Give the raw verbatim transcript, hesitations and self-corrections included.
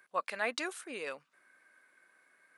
What can I do for you?